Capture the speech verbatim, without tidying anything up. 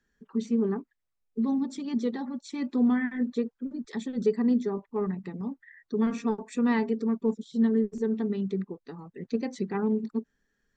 খুশি হলাম। এবং হচ্ছে গিয়ে যেটা হচ্ছে তোমার, যে তুমি আসলে যেখানেই জব করো না কেন, তোমার সবসময় আগে তোমার প্রফেশনালিজমটা মেনটেন করতে হবে, ঠিক আছে? কারণ